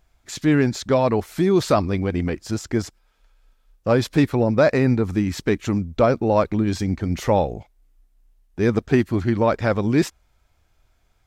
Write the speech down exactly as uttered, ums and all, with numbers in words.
experience God or feel something when he meets us, because those people on that end of the spectrum don't like losing control. They're the people who like to have a list